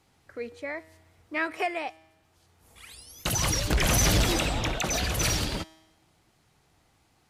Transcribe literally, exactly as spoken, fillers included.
Creature, now kill it!